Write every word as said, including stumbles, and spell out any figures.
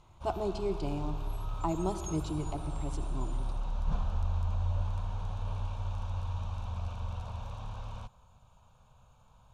But my dear Dale, I must mention it at the present moment.